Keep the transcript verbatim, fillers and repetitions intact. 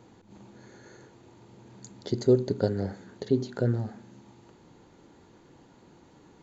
четвертый канал третий канал